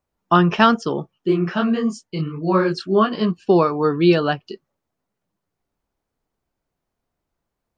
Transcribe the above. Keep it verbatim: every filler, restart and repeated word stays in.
On council, the incumbents in wards one and four were re-elected.